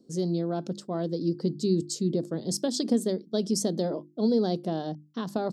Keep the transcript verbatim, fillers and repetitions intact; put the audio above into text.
in your repertoire that you could do two different, especially because they're, like you said, they're only like a half hour,